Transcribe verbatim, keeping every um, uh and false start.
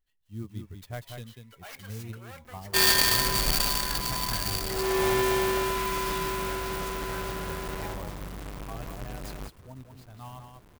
U V protection is made by podcast is twenty percent off